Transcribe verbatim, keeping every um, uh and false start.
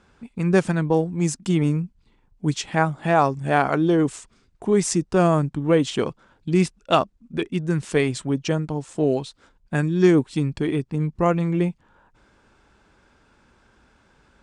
indefinable misgiving, which had held her aloof, quizzy turned to Rachel, lifted up the hidden face with gentle force, and looked into it imploringly.